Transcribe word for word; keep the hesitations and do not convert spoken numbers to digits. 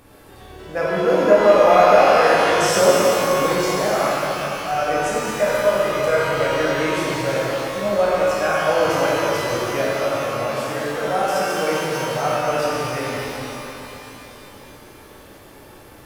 Now, we really don't want to walk up there and so waist down. Uh, it seems kind of funny when you're talking about irrigation, but you know what? It's not always like this where we get up and wash. There are a lot of situations, a lot of places